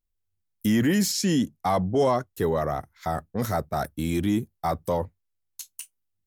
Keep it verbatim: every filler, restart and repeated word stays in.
iri isii abụọ kewara ha nhata iri atọ.